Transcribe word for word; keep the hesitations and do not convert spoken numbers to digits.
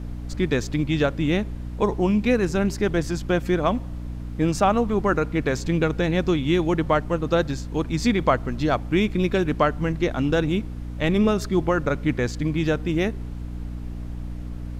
उसकी टेस्टिंग की जाती है और उनके रिजल्ट्स के बेसिस पे फिर हम इंसानों के ऊपर ड्रग की टेस्टिंग करते हैं। तो ये वो डिपार्टमेंट होता है जिस और इसी डिपार्टमेंट जी हाँ प्री क्लिनिकल डिपार्टमेंट के अंदर ही एनिमल्स के ऊपर ड्रग की टेस्टिंग की जाती है।